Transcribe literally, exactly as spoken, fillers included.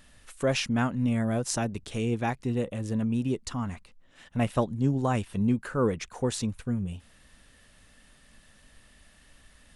Fresh mountain air outside the cave acted as an immediate tonic, and I felt new life and new courage coursing through me.